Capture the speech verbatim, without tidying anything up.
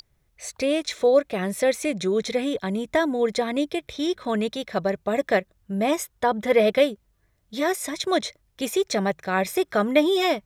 Stage four cancer से जूझ रही अनीता मूरजानी के ठीक होने की खबर पढ़कर मैं स्तब्ध रह गई। यह सचमुच किसी चमत्कार से कम नहीं है।